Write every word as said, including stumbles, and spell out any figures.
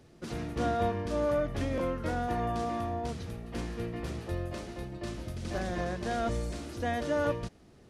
Never too loud. Stand up, stand up.